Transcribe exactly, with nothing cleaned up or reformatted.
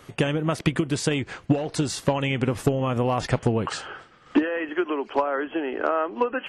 game. It must be good to see Walters finding a bit of form over the last couple of weeks. Yeah, he's a good little player, isn't he? Um, look, that's